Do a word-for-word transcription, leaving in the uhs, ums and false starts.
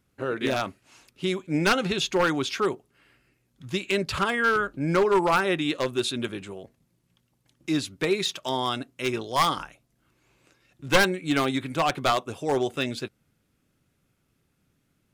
Heard, yeah. yeah. He none of his story was true. The entire notoriety of this individual is based on a lie. Then, you know, you can talk about the horrible things that